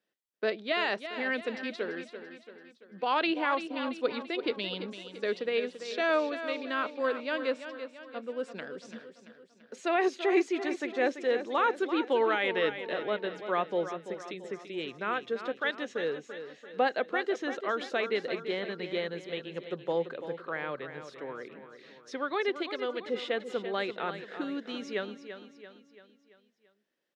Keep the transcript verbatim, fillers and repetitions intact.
But yes, but yes parents, yes, and teachers, teachers, body house body means what you think it means, so today's show is maybe not for the youngest of the listeners. So as Tracy just suggested, lots of people rioted at London's brothels in sixteen sixty-eight, not just apprentices. But apprentices are cited again and again as making up the bulk of the crowd in this story. So we're going to take a moment to shed some light on who these young